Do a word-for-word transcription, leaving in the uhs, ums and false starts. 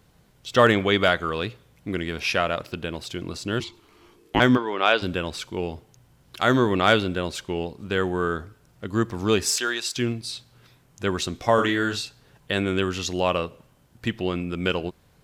starting way back early. I'm going to give a shout out to the dental student listeners. I remember when I was in dental school, I remember when I was in dental school, there were a group of really serious students. There were some partiers, and then there was just a lot of people in the middle.